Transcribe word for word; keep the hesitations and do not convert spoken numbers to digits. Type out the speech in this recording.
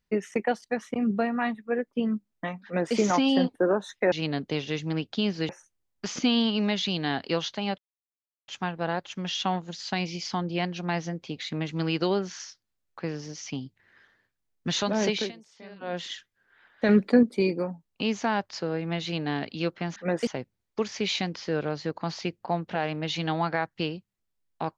se aquele estivesse assim bem mais baratinho, né? Mas assim, Sim, novecentos euros esquece. imagina, desde dois mil e quinze. Sim, imagina, eles têm outros mais baratos, mas são versões e são de anos mais antigos, sim, dois mil e doze, coisas assim. Mas são de Ai, pois seiscentos é, euros. é muito antigo. Exato, imagina. E eu pensei, Mas por seiscentos euros eu consigo comprar, imagina, um H P, ok,